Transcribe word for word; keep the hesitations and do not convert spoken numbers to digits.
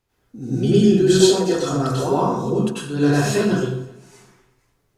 mille deux cent quatre-vingt-trois route de la Fennerie